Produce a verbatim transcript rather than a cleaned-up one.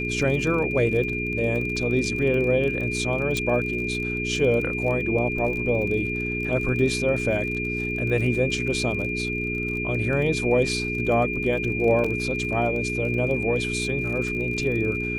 The stranger waited, then, till these reiterated and sonorous barkings should, according to all probability, have produced their effect, and then he ventured a summons. On hearing his voice, the dog began to roar with such violence that another voice was soon heard from the interior,